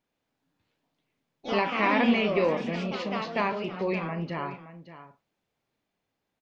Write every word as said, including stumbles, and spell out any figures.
La carne e gli organi sono stati poi mangiati.